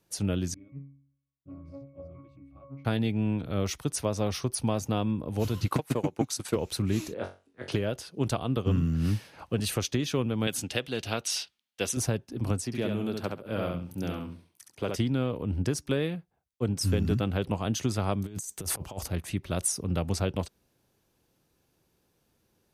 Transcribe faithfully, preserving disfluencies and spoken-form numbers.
nationalisieren. Einigen äh, Spritzwasserschutzmaßnahmen wurde die Kopfhörerbuchse für obsolet er- erklärt, unter anderem. Mhm. Und ich verstehe schon, wenn man jetzt ein Tablet hat, das ist halt im Prinzip ja nur eine, Tab- äh, eine Platine und ein Display. Und mhm. wenn du dann halt noch Anschlüsse haben willst, das verbraucht halt viel Platz und da muss halt noch